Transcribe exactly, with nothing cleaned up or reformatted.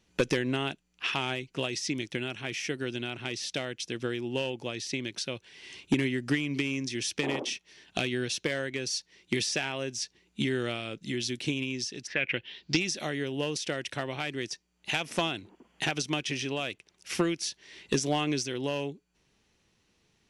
but they're not high glycemic. They're not high sugar. They're not high starch. They're very low glycemic. So, you know, your green beans, your spinach, uh, your asparagus, your salads, your uh, your zucchinis, et cetera. These are your low-starch carbohydrates. Have fun. Have as much as you like. Fruits, as long as they're low